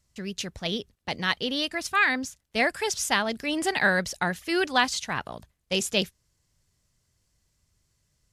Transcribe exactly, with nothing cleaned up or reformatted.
to reach your plate, but not eighty Acres Farms. Their crisp salad greens and herbs are food less traveled. They stay